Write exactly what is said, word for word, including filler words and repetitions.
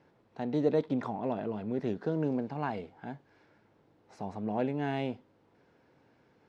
แทนที่จะได้กินของอร่อยอร่อยมือถือเครื่องนึงมันเท่าไหร่ฮะสองสามร้อยหรือไง